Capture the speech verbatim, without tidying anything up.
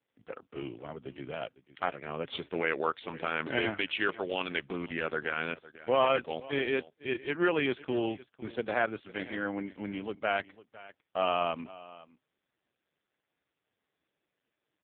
You better boo. Why would they do that? I don't know. That's just the way it works sometimes. Yeah. They, they cheer for one and they boo the other guy. That's well, it, it, it it really is cool. We said to have this event here, and when when you look back, um,